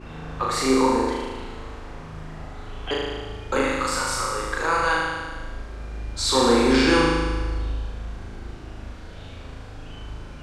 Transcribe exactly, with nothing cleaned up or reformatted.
Aksiometri. Поверх сосного экрана. Сонный режим.